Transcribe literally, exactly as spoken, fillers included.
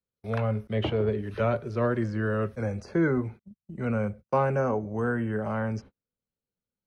One, make sure that your dot is already zeroed. And then two, you want to find out where your irons